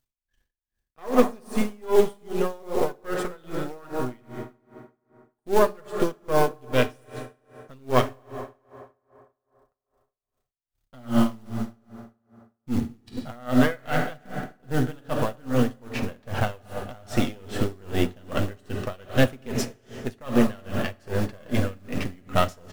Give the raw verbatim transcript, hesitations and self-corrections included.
Out of the C E Os you know or personally worked with, who understood cloud the best and why? Um, hmm. uh, there, I, there have been a couple. I've been really fortunate to have uh, C E Os who really kind of understood product, and I think it's it's probably not an accident, uh, you know, an interview process